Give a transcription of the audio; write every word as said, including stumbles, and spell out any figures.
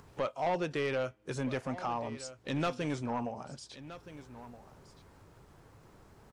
but all the data is in different columns, and nothing is normalized. And nothing is normalized.